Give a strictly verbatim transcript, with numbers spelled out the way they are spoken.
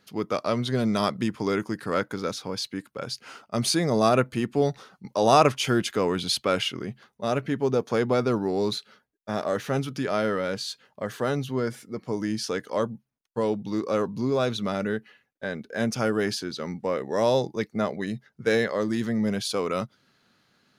with the, I'm just going to not be politically correct because that's how I speak best. I'm seeing a lot of people, a lot of churchgoers especially, a lot of people that play by their rules, uh, are friends with the I R S, are friends with the police, like are pro blue, or Blue Lives Matter and anti-racism, but we're all like, not we, they are leaving Minnesota.